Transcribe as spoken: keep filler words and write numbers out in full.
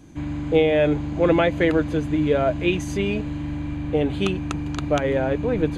And one of my favorites is the uh, A C and Heat by, uh, I believe it's